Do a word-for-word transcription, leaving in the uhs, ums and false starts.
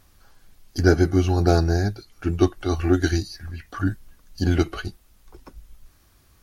Il avait besoin d'un aide, le docteur Legris lui plut, il le prit.